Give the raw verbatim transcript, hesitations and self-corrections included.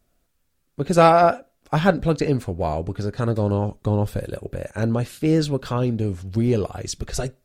because I I hadn't plugged it in for a while because I'd kind of gone off, gone off it a little bit. And my fears were kind of realised because I